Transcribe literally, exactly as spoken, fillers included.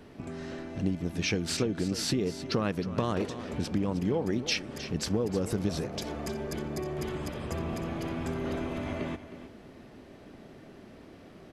And even if the show's slogan, see it, drive it, buy it, is beyond your reach, it's well worth a visit.